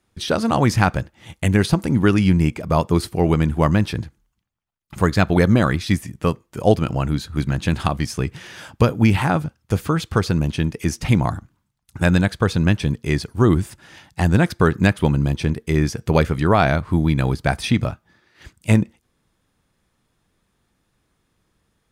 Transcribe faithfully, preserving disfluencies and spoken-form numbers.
which doesn't always happen. And there's something really unique about those four women who are mentioned. For example, we have Mary. She's the, the, the ultimate one who's who's mentioned, obviously. But we have the first person mentioned is Tamar. Then the next person mentioned is Ruth. And the next per- next woman mentioned is the wife of Uriah, who we know is Bathsheba. And